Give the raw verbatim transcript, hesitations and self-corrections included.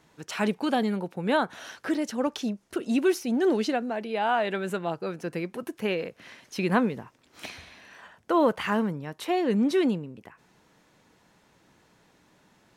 잘 입고 다니는 거 보면 그래 저렇게 입, 입을 수 있는 옷이란 말이야 이러면서 막 되게 뿌듯해지긴 합니다. 또 다음은요. 최은주님입니다.